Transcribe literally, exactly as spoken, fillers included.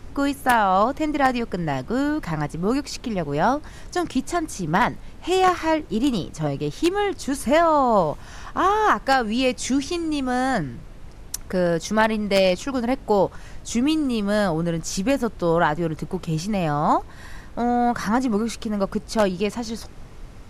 듣고 있어요. 텐드라디오 끝나고 강아지 목욕시키려고요. 좀 귀찮지만 해야 할 일이니 저에게 힘을 주세요. 아, 아까 위에 주희님은 그 주말인데 출근을 했고, 주민님은 오늘은 집에서 또 라디오를 듣고 계시네요. 어, 강아지 목욕시키는 거, 그쵸. 이게 사실 속